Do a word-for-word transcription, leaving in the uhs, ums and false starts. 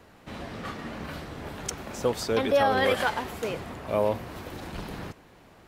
Self-serve. And they already got a seat. Oh well.